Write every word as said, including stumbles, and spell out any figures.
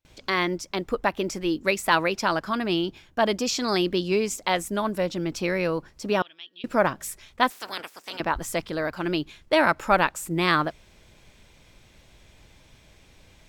and and put back into the resale retail economy, but additionally be used as non-virgin material to be able to make new products. That's the wonderful thing about the circular economy. There are products now that